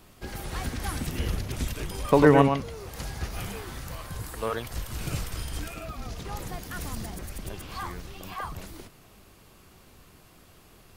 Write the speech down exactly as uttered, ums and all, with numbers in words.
Soldier one. one. Loading.